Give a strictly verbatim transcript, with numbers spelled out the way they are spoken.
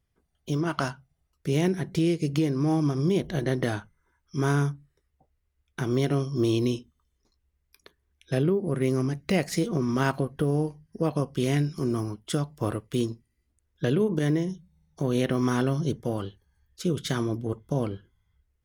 imaka pien atye ki gin mo mamit adada ma amito mini. Lalu oringo matek ci omako too woko pien onongo cok poto piny. Lalu bene oito malo i pol ci ocamo but pol.